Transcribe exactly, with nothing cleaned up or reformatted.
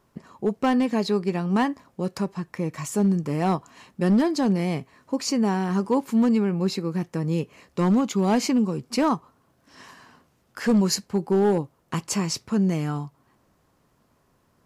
오빠네 가족이랑만 워터파크에 갔었는데요. 몇 년 전에 혹시나 하고 부모님을 모시고 갔더니 너무 좋아하시는 거 있죠? 그 모습 보고 아차 싶었네요.